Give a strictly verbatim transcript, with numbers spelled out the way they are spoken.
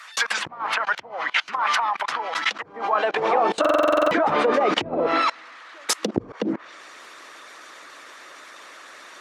This is my territory, my time for glory. If you wanna be on top, drop the leg.